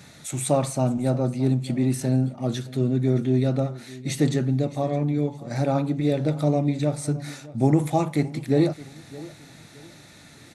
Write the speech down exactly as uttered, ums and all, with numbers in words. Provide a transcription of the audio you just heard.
Susarsan ya da diyelim ki biri senin acıktığını gördüğü ya da işte cebinde paran yok, herhangi bir yerde kalamayacaksın. Bunu fark ettikleri